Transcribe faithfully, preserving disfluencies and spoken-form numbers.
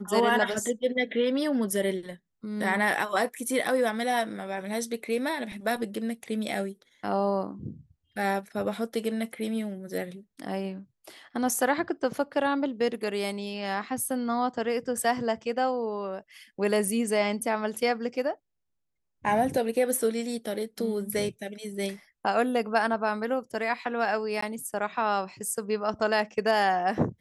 هو انا موتزاريلا بس. حطيت جبنه كريمي وموتزاريلا. امم. انا اوقات كتير قوي بعملها، ما بعملهاش بكريمه، انا بحبها بالجبنه الكريمي قوي. اه. ف... فبحط جبنه كريمي وموتزاريلا. ايوه. انا الصراحه كنت بفكر اعمل برجر، يعني حاسه ان هو طريقته سهله كده و... ولذيذه. يعني انتي عملتيه قبل كده؟ عملته قبل كده، بس قوليلي طريقته مم. ازاي، بتعمليه ازاي؟ هقول لك بقى، انا بعمله بطريقه حلوه قوي، يعني الصراحه بحسه بيبقى طالع كده